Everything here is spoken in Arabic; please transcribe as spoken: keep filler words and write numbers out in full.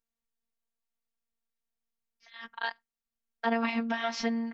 أنا بحبها عشان